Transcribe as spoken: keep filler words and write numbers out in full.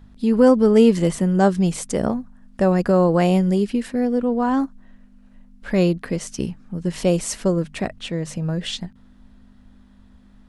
You will believe this and love me still, though I go away and leave you for a little while?" prayed Christie, with a face full of treacherous emotion.